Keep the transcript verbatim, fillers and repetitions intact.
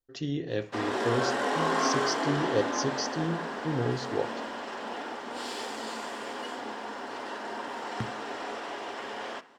thirty every first, sixty at sixty, who knows what.